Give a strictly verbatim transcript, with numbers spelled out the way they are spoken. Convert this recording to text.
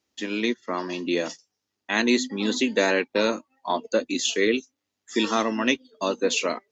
Originally from India, and is music director of the Israel Philharmonic Orchestra.